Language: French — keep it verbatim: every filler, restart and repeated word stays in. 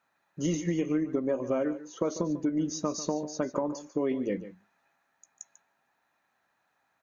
dix-huit rue de Merval, soixante-deux mille cinq cent cinquante Floringen